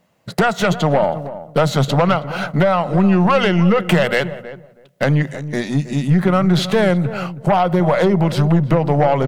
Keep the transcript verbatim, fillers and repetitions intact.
That's just a wall. That's just a wall. Now, now when you really look at it, and you you can understand why they were able to rebuild the wall